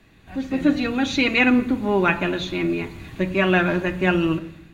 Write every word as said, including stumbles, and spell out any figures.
Depois fazia uma gêmea, era muito boa aquela gêmea, daquela, daquele